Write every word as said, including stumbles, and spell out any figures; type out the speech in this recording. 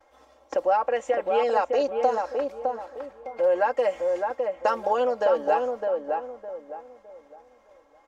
Se puede apreciar, se puede bien, apreciar la bien la pista. De verdad que, de verdad que están buenos, de verdad. Buenos, de verdad.